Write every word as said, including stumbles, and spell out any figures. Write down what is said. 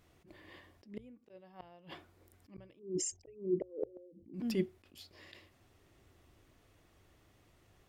Det blir inte det här men instängda mm. typ